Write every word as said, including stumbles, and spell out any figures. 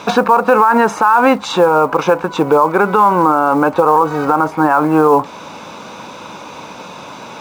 Naš reporter Vanja Savić prošetaće Beogradom. Meteorolozi za danas najavljuju